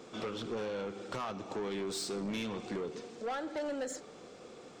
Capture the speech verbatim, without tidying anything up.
Par kādu, ko jūs mīlat ļoti. One thing in this